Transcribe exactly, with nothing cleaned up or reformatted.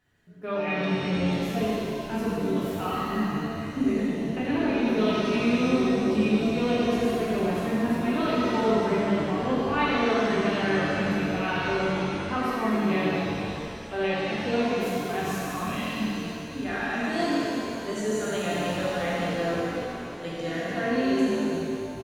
going just like as a rule of thumb, I don't know what you feel like. Do you do you feel like this is like a Western custom? I know like people will bring like bottled wine over for dinner or things like that, or like housewarming gift, but like, I feel like it's less common. Yeah, I feel like this is something I think of when I think of like dinner parties.